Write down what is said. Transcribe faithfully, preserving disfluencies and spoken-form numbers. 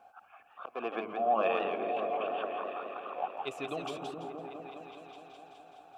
Très bel événement et, et c'est donc sous